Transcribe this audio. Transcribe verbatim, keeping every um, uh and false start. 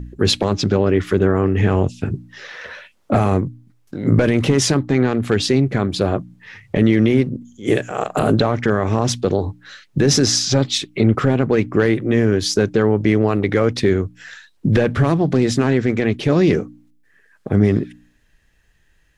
responsibility for their own health. And, um, but in case something unforeseen comes up and you need a doctor or a hospital, this is such incredibly great news that there will be one to go to that probably is not even going to kill you. I mean,